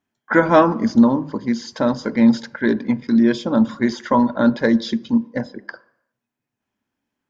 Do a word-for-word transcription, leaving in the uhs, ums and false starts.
Graham is known for his stance against grade inflation and for his strong anti-chipping ethic.